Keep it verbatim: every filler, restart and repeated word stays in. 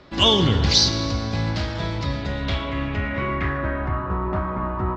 owners,